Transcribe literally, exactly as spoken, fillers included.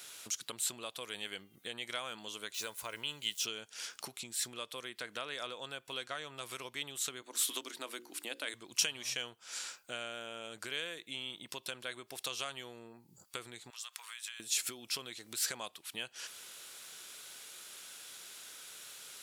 na przykład tam symulatory, nie wiem, ja nie grałem może w jakieś tam farmingi czy cooking symulatory i tak dalej, ale one polegają na wyrobieniu sobie po prostu dobrych nawyków, nie? Tak jakby uczeniu się e, gry i, i potem tak jakby powtarzaniu pewnych, można powiedzieć, wyuczonych jakby schematów, nie?